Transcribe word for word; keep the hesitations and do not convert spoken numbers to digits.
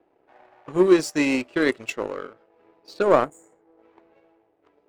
Who is the Kyria controller? Still us.